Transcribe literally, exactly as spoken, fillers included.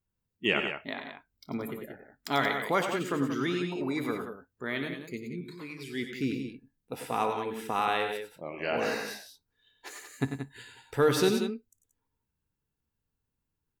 Yeah. Yeah. yeah. I'm with I'm you with there. All right. All right. Question, Question from Dreamweaver. Brandon, can you please repeat the following five oh, words? Person,